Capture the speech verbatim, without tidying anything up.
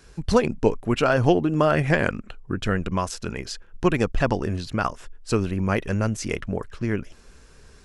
"Plain book which I hold in my hand," returned Demosthenes, putting a pebble in his mouth so that he might enunciate more clearly.